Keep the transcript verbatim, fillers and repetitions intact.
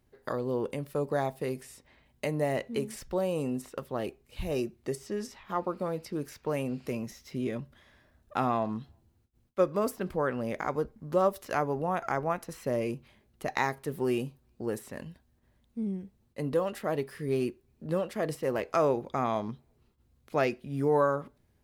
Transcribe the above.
or little infographics, and that mm-hmm. explains of like, hey, this is how we're going to explain things to you. Um, but most importantly, I would love to, I would want, I want to say to actively listen mm-hmm. and don't try to create, don't try to say like, oh, um, like your